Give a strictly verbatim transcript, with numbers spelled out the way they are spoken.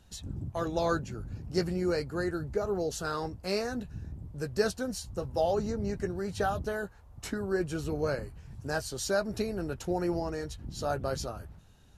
are larger, giving you a greater guttural sound, and the distance, the volume you can reach out there two ridges away. And that's the seventeen and the twenty-one inch side by side.